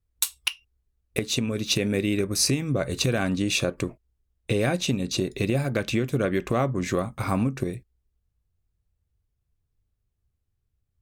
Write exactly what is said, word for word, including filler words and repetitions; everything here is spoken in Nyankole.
Ekimuri kyemereire busimba eky'erangi ishatu, eya kinekye eri ahagati y'oturabyo twa bujwa aha mutwe,